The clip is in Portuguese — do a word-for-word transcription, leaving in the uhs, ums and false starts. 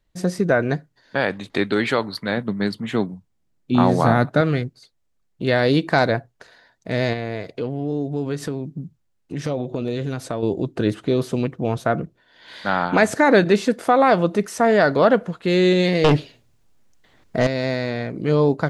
necessidade, né? É, de ter dois jogos, né? Do mesmo jogo. Ao A. Exatamente. E aí, cara, é, eu vou, vou ver se eu jogo quando eles lançar o, o três, porque eu sou muito bom, sabe? Ah, Mas, cara, deixa eu te falar, eu vou ter que sair agora porque é, meu